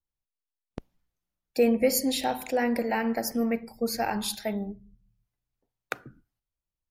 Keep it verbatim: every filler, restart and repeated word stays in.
Den Wissenschaftlern gelang das nur mit großer Anstrengung.